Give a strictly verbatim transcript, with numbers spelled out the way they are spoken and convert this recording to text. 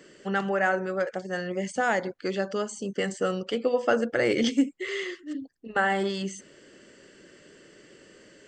um namorado meu vai- tá fazendo aniversário, que eu já tô assim, pensando no que que eu vou fazer pra ele. Mas